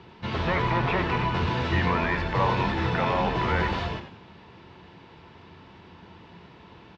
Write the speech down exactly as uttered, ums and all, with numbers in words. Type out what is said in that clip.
Секция четыре. Има неизправност в канал две.